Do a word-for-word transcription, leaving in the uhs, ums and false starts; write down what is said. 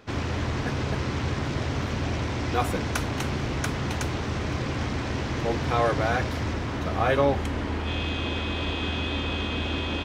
Nothing. Pull the power back to idle.